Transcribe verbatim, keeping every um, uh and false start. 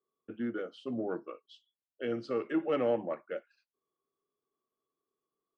do this, some more of those. And so it went on like that.